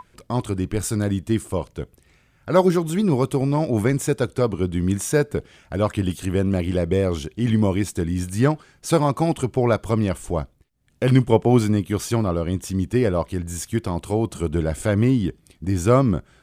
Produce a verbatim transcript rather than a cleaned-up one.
entre des personnalités fortes. Alors aujourd'hui, nous retournons au vingt-sept octobre deux mille sept, alors que l'écrivaine Marie Laberge et l'humoriste Lise Dion se rencontrent pour la première fois. Elle nous propose une incursion dans leur intimité alors qu'elles discutent entre autres de la famille, des hommes,